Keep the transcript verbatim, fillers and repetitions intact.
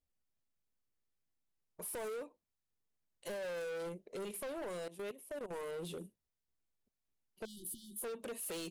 Foi o. É, ele foi um anjo, ele foi um anjo. Foi, foi o prefeito.